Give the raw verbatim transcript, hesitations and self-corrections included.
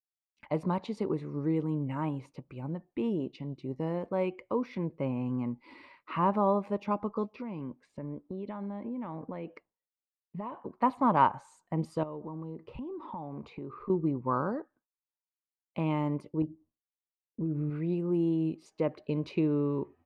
As much as it was really nice to be on the beach and do the, like, ocean thing and have all of the tropical drinks and eat on the you know, like, that that's not us, and so when we came home to who we were and we we really stepped into